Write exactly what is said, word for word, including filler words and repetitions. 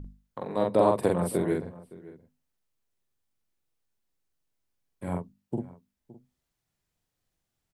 Onlar daha temel seviyede. Ya bu